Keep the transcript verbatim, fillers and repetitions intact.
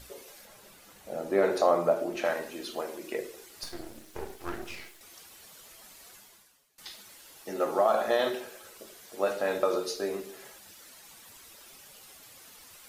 Uh, the only time that will change is when we get to the bridge. In the right hand, the left hand does its thing.